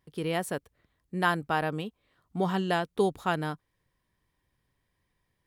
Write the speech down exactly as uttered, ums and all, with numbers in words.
کی ریاست نانپارہ میں محلہ توپ خانہ